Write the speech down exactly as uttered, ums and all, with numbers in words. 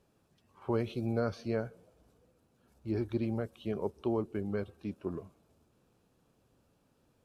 Fue Gimnasia y Esgrima quien obtuvo el primer título.